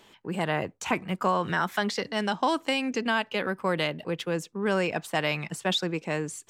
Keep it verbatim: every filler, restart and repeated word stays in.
We had a technical malfunction and the whole thing did not get recorded, which was really upsetting, especially because